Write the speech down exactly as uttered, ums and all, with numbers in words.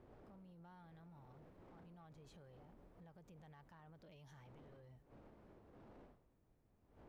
ก็มีบ้างนะหมอตอนที่นอนเฉยๆแล้วก็จินตนาการว่าตัวเองหายไปเลย